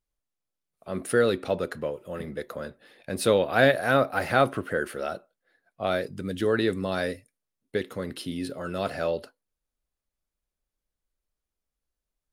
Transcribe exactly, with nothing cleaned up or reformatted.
I'm fairly public about owning Bitcoin. And so I, I have prepared for that. Uh, the majority of my Bitcoin keys are not held